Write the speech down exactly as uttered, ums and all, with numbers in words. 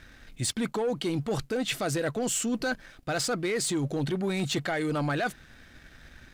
Explicou que é importante fazer a consulta para saber se o contribuinte caiu na malha